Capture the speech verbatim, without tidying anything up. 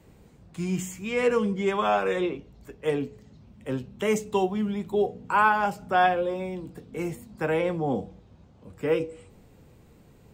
quisieron llevar el, el, el texto bíblico hasta el extremo, ¿ok?